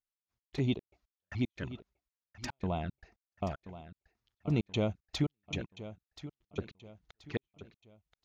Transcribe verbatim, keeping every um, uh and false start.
Tahiti, Tahitian, Thailand, Thailand, Indonesia, Tunisia, Turkey,